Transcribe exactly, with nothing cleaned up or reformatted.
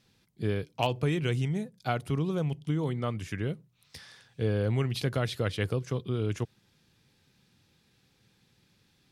E, Alpay'ı, Rahim'i, Ertuğrul'u ve Mutlu'yu oyundan düşürüyor. E, Murmiç'le karşı karşıya kalıp çok, çok